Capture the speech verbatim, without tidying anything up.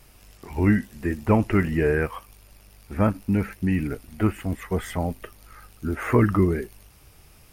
Rue des Dentelières, vingt-neuf mille deux cent soixante Le Folgoët